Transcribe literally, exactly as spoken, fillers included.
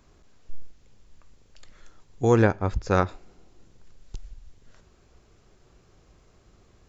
оля овца